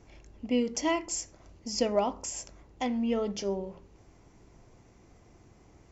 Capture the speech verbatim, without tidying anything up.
Beautex, Xorex and Myojo.